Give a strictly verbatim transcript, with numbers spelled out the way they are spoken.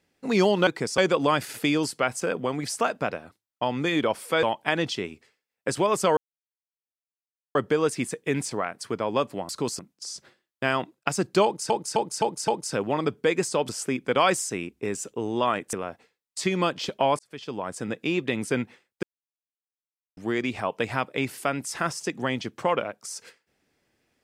We all know that life feels better when we've slept better. Our mood, our focus, our energy, as well as our ability to interact with our loved ones. Now, as a doctor, doctor, one of the biggest obstacles to sleep that I see is light. Too much artificial light in the evenings, and they really help. They have a fantastic range of products